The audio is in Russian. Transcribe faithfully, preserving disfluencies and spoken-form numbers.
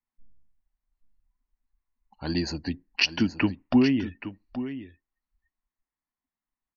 Алиса, ты что, тупая?